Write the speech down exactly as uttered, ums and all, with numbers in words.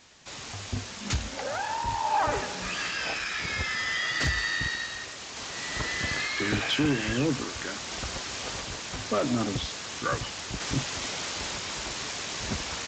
It's all over again. But not as gross.